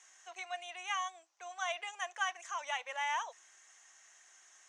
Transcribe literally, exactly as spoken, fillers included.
ดูพิมพ์วันนี้หรือยังรู้ไหมเรื่องนั้นกลายเป็นข่าวใหญ่ไปแล้ว